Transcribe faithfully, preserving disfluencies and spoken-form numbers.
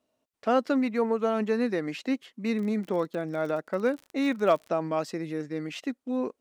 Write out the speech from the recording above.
Tanıtım videomuzdan önce ne demiştik? Bir meme token ile alakalı airdrop'tan bahsedeceğiz demiştik. Bu